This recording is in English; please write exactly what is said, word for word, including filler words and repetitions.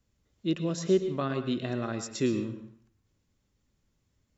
It was hit by the Allies too.